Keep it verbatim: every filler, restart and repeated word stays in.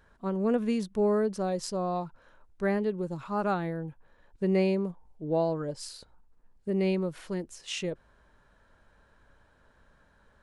On one of these boards I saw, branded with a hot iron, the name Walrus, the name of Flint's ship.